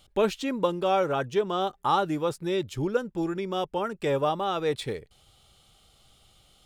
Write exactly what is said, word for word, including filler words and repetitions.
પશ્ચિમ બંગાળ રાજ્યમાં આ દિવસને ઝુલન પૂર્ણિમા પણ કહેવામાં આવે છે.